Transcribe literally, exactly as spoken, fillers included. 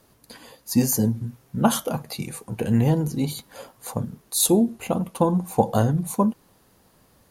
Sie sind nachtaktiv und ernähren sich von Zooplankton, vor allem von